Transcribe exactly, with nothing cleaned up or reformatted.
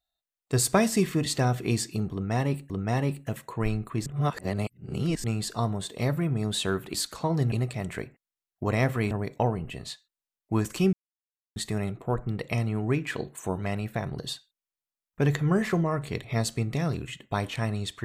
The spicy food stuff is emblematic, emblematic of Korean cuisine, and needs almost every meal served is culinary in a country, whatever its origins, with kimchi still an important annual ritual for many families. But the commercial market has been deluged by Chinese